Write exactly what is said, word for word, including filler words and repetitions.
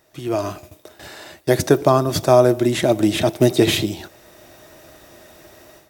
bývá. Jak jste Pánu stále blíž a blíž a to mě těší.